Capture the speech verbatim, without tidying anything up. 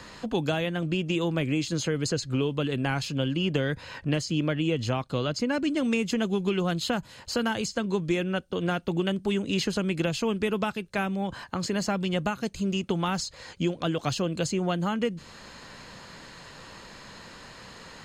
po gaya ng B D O Migration Services Global and National Leader na si Maria Jackal, at sinabi niyang medyo naguguluhan siya sa nais ng gobyerno na natugunan po yung issue sa migrasyon. Pero bakit kamo, ang sinasabi niya, bakit hindi tumas yung alokasyon? Kasi one hundred